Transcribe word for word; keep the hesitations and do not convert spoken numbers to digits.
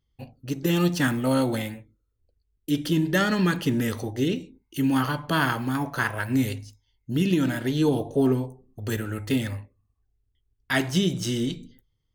gidino can loyo weng. I kin dano ma kinekogi i mwaka apar ma okato angec, milion aryo kulu obedo lutino. Ajiji